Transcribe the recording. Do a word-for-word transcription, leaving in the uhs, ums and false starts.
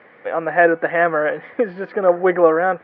on the head with the hammer, and he's just going to wiggle around